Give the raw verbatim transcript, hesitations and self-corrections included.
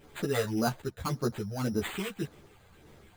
for they had left the comforts of one of the safest